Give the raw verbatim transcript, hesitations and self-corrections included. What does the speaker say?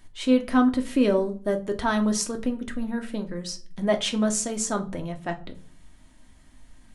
She had come to feel that the time was slipping between her fingers and that she must say something effective.